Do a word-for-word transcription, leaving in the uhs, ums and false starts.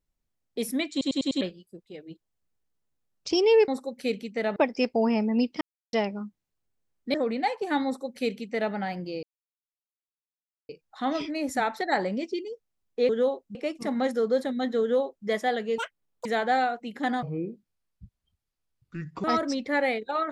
इसमें चीनी चाहिए क्योंकि अभी चीनी भी उसको खीर की तरह पड़ती है पोहे में, मीठा हो जाएगा। नहीं थोड़ी ना कि हम उसको खीर की तरह बनाएंगे, हम अपने हिसाब से डालेंगे चीनी, एक जो एक एक चम्मच दो दो चम्मच जो जो जैसा लगेगा, ज्यादा तीखा ना हो और मीठा रहेगा और